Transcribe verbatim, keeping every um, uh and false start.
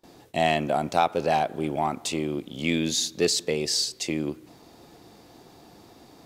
And on top of that, we want to use this space to